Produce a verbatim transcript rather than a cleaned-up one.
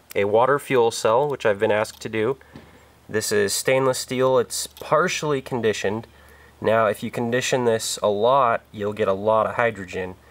a water fuel cell, which I've been asked to do. This is stainless steel. It's partially conditioned. Now if you condition this a lot, you'll get a lot of hydrogen.